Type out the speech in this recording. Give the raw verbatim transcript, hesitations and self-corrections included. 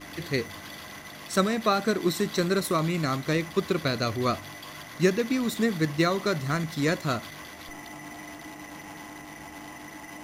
थे। समय पाकर उसे चंद्रस्वामी नाम का एक पुत्र पैदा हुआ। यद्यपि उसने विद्याओं का ध्यान किया था,